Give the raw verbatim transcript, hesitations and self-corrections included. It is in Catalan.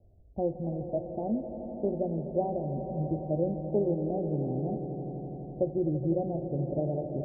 Els manifestants s'organitzaren en diferents columnes humanes que es dirigiren al centre de la ciutat.